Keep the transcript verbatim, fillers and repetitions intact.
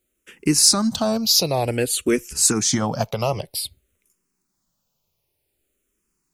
is sometimes synonymous with socioeconomics.